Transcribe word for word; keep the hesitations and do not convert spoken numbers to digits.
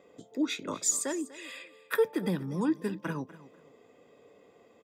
pușilor săi cât de mult îl preocupă.